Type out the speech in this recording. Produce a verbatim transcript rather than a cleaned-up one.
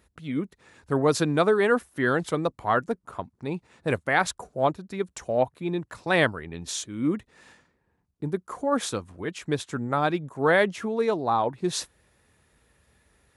dispute, there was another interference on the part of the company, and a vast quantity of talking and clamoring ensued, in the course of which Mister Noddy gradually allowed his